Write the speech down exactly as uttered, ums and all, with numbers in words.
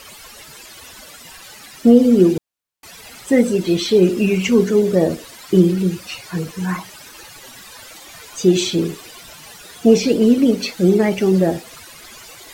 你以为自己只是宇宙中的一粒尘埃，其实你是一粒尘埃中的